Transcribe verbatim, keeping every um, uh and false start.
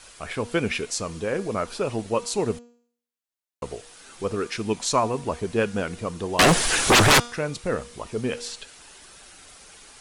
I shall finish it some day when I've settled what sort of trouble, whether it should look solid like a dead man come to life, or transparent like a mist.